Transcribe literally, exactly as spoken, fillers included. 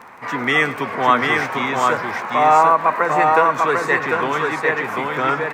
com a justiça, com a justiça, apresentando suas certidões e verificando